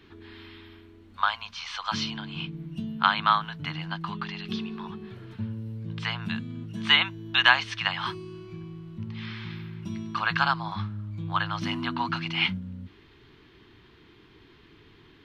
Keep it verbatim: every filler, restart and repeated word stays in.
毎日忙しいのに合間を縫って連絡をくれる君も全部全部大好きだよ。これからも俺の全力をかけて